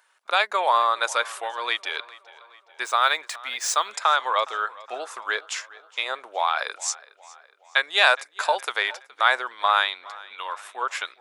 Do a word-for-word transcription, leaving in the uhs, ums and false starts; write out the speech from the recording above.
But I go on as I formerly did, designing to be sometime or other both rich and wise, and yet cultivate neither mind nor fortune.